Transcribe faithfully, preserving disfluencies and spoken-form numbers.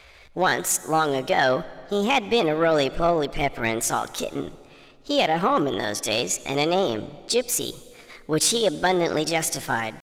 Once, long ago, he had been a roly-poly pepper and salt kitten. He had a home in those days and a name, Gypsy, which he abundantly justified.